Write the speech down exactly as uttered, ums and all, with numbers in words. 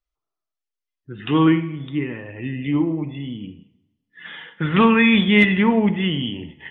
Злые люди, злые люди,